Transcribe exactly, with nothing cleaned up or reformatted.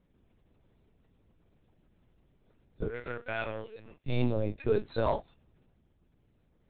The river battle in Ainley to itself.